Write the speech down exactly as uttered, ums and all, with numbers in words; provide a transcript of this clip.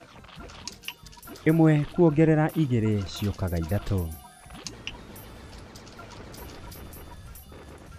Imwe kuongerera igĩrĩ ciũkaga ithatũ.